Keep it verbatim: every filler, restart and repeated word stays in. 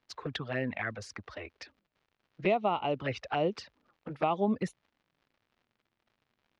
kulturellen Erbes geprägt. Wer war Albrecht Alt und warum ist